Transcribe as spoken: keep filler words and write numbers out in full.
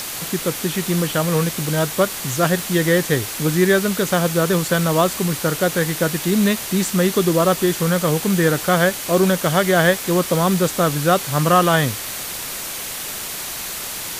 की तफ्तीशी टीम में शामिल होने की बुनियाद पर जाहिर किए गए थे। वज़ीर-ए-आज़म के साहबजादे हुसैन नवाज को मुश्तरका तहकीकाती टीम ने तीस मई को दोबारा पेश होने का हुक्म दे रखा है और उन्हें कहा गया है कि वो तमाम दस्तावेजात हमरा लाएं।